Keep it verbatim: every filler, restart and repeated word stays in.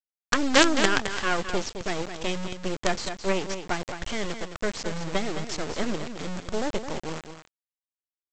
I know not how 'tis played came to be thus graced by the pen of a person then so eminent in the political world.